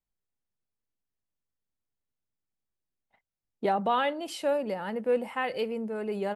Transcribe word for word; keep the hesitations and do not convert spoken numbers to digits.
Ya Barney şöyle hani böyle her evin böyle